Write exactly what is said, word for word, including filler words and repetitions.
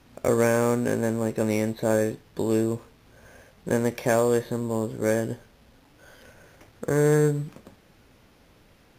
around, and then like on the inside blue. And then the Callaway symbol is red. And